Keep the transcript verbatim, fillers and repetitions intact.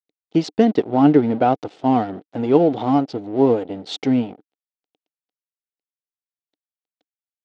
He spent it wandering about the farm and the old haunts of wood and stream.